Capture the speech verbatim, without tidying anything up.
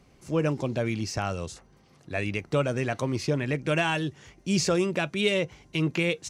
fueron contabilizados. La directora de la Comisión Electoral hizo hincapié en que